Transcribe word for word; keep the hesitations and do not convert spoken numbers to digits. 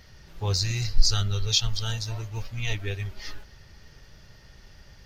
بازی زن داداشم زنگ زد و گفت میای بریم